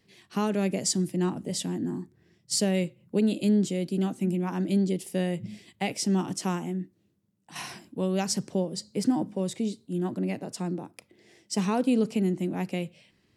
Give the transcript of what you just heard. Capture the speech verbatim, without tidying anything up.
How do I get something out of this right now? So when you're injured, you're not thinking, right, I'm injured for X amount of time. Well, that's a pause. It's not a pause because you're not going to get that time back. So how do you look in and think, okay,